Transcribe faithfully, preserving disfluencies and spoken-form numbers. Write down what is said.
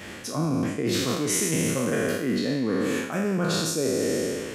It's on page, we're sitting from that page anyway. I didn't much to say.